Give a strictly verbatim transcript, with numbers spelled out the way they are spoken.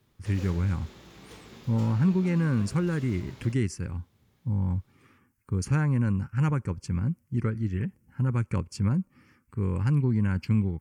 드리려고 해요. 어, 한국에는 설날이 두 개 있어요. 어, 그 서양에는 하나밖에 없지만 일월 일일 하나밖에 없지만 그 한국이나 중국